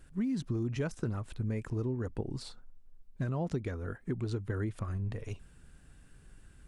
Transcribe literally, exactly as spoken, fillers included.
breeze blew just enough to make little ripples, and altogether it was a very fine day.